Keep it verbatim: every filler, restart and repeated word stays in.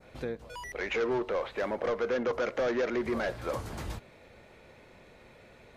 Ricevuto, stiamo provvedendo per toglierli di mezzo.